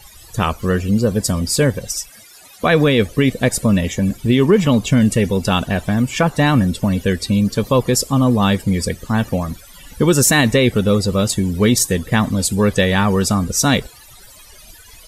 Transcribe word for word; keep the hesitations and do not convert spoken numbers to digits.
top versions of its own service. By way of brief explanation, the original Turntable dot f m shut down in twenty thirteen to focus on a live music platform. It was a sad day for those of us who wasted countless workday hours on the site.